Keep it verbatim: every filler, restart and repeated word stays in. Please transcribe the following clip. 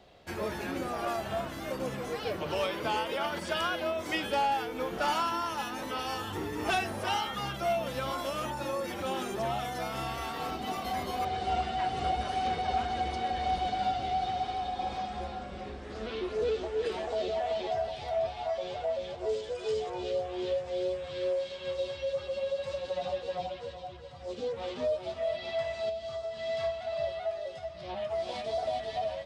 Voltare oceano mi lontano e sabato io molto ricordo.